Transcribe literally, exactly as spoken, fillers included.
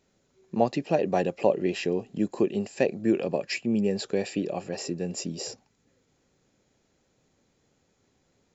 multiplied by the plot ratio you could in fact build about three million square feet of residencies